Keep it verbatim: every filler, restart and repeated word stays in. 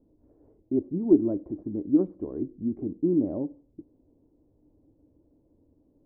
If you would like to submit your story, you can email